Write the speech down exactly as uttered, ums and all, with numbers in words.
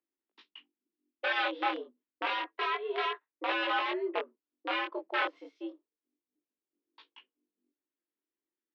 na-ehi na-ata ahịhịa na-agba ndụ n'akụkụ osisi.